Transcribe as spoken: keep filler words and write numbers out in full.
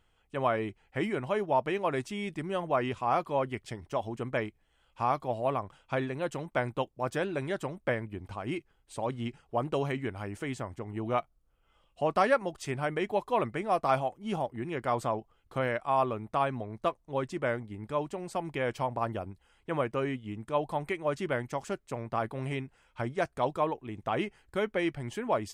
因為起源可以話俾我哋知點樣為下一個疫情作好準備。下一個可能係另一種病毒或者另一種病原體，所以揾到起源係非常重要嘅。何大一目前係美國哥倫比亞大學醫學院嘅教授，佢係阿倫戴蒙德愛滋病研究中心嘅創辦人，因為對研究抗擊愛滋病作出重大貢獻。喺一九九六年底，佢被評選為